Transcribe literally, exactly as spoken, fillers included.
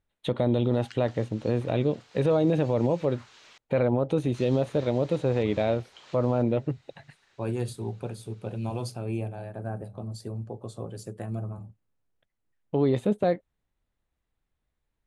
chocando algunas placas. Entonces, algo, esa vaina se formó por terremotos y si hay más terremotos se seguirá formando. Oye, súper, súper, no lo sabía, la verdad, desconocía un poco sobre ese tema, hermano. Uy, esto está